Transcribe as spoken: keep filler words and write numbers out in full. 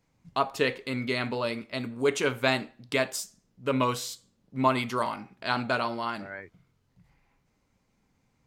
uptick in gambling and which event gets the most money drawn on BetOnline. All right.